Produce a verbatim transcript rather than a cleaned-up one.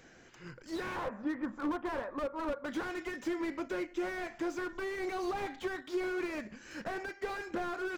Yes! You can look at it! Look, look, look! They're trying to get to me, but they can't, because they're being electrocuted! And the gunpowder